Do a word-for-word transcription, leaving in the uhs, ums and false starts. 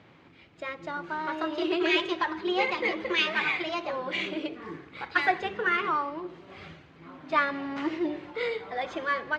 cha cho vai sao chị mai chị còn clear chẳng những mai còn clear chẳng sao chị mai không chăm lấy chị mai